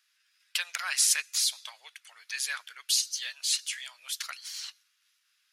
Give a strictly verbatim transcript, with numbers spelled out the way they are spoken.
Kendra et Seth sont en route pour le désert de l'Obsidienne situé en Australie.